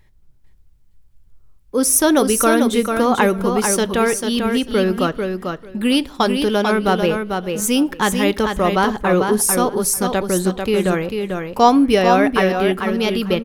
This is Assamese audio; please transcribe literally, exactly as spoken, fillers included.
উচ্চ নৱীকৰণযোগ্য আৰু ভৱিষ্যতৰ ইভি প্ৰয়োগত গ্ৰিড সন্তুলনৰ বাবে জিংক আধাৰিত প্ৰবাহ আৰু উচ্চ উষ্ণতা প্ৰযুক্তিৰ দৰে কম ব্যয়ৰ আৰু দীৰ্ঘম্যাদী বেটাৰী